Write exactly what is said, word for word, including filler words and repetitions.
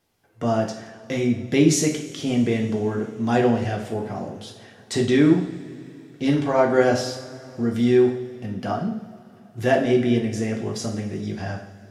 but a basic Kanban board might only have four columns: to do, in progress, review, and done. That may be an example of something that you have